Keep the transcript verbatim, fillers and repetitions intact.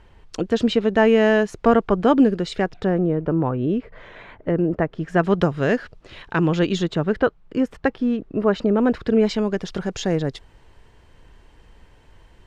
Też mi się wydaje sporo podobnych doświadczeń do moich, takich zawodowych, a może i życiowych. To jest taki właśnie moment, w którym ja się mogę też trochę przejrzeć.